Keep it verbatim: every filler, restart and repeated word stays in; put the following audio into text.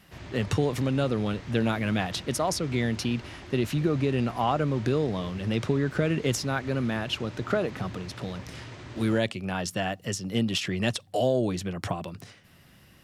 and pull it from another one, they're not going to match. It's also guaranteed that if you go get an automobile loan and they pull your credit, it's not going to match what the credit company's pulling. We recognize that as an industry, and that's always been a problem.